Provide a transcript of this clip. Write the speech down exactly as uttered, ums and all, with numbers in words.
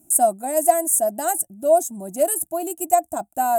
सगळे जाण सदांच दोश म्हजेरच पयलीं कित्याक थापतात?